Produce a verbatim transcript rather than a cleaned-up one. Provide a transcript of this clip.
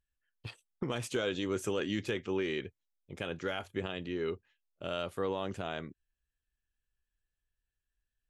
my strategy was to let you take the lead and kind of draft behind you uh, for a long time.